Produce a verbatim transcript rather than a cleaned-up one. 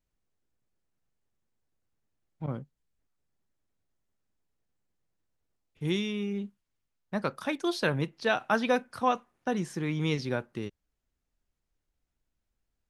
はい。へえ。なんか解凍したらめっちゃ味が変わったりするイメージがあって。